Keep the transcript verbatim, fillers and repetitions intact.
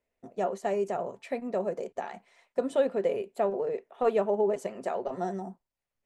由細就 train 到佢哋大，咁所以佢哋就會可以有好好嘅成就咁樣咯。